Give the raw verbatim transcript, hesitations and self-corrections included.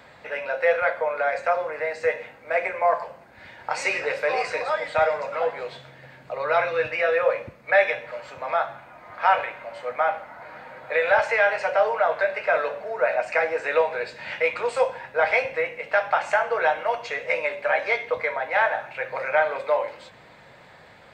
de Inglaterra con la estadounidense Meghan Markle. Así de felices posaron los novios a lo largo del día de hoy. Meghan con su mamá, Harry con su hermano. El enlace ha desatado una auténtica locura en las calles de Londres e incluso la gente está pasando la noche en el trayecto que mañana recorrerán los novios.